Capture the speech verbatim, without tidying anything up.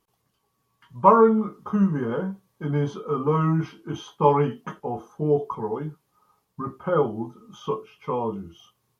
Baron Cuvier, in his "Éloge historique of Fourcroy", repelled such charges.